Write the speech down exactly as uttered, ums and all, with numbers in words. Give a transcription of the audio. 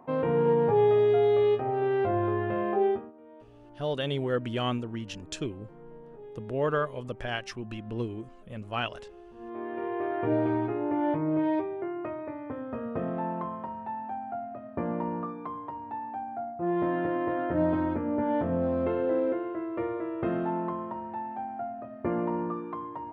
Held anywhere beyond the region two, the border of the patch will be blue and violet.